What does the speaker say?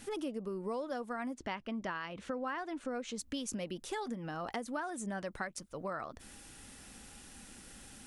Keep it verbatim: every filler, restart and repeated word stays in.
The Gigaboo rolled over on its back and died, for wild and ferocious beasts may be killed in Mo, as well as in other parts of the world.